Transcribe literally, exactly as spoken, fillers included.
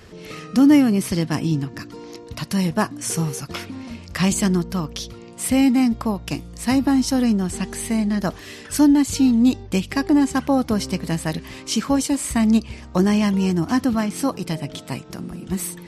どのようにすればいいのか、例えば相続、会社の登記、成年後見、裁判書類の作成など、そんなシーンに的確なサポートをしてくださる司法書士さんにお悩みへのアドバイスをいただきたいと思います。